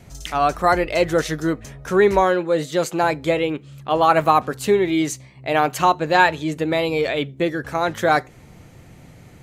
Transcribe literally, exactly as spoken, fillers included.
uh, crowded edge rusher group, Kareem Martin was just not getting a lot of opportunities, and on top of that, he's demanding a, a bigger contract